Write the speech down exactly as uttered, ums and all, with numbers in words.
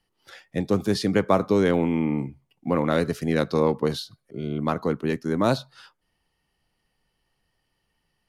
Entonces siempre parto de un... Bueno, una vez definida todo, pues, el marco del proyecto y demás,